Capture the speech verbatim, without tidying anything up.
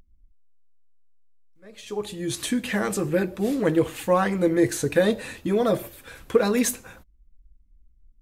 Make sure to use two cans of Red Bull when you're frying the mix, okay? You want to put at least